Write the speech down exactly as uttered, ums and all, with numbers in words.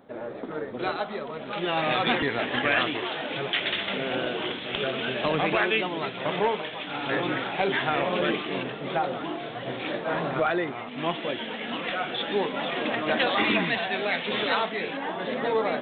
لا ابيض لا ابيض اول شيء مبروك حلحه ان شاء الله ابو علي موفق مشكور الله يعطيك العافيه مشكور